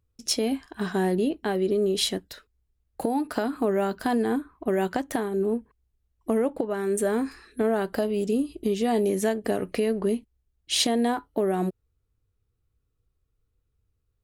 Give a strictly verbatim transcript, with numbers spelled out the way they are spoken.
rukye ahari abiri n'ishatu kwonka orwakana orwakataano orw'okubanza n'orwakabiri enjura neeza kugaruka egwe shana orwa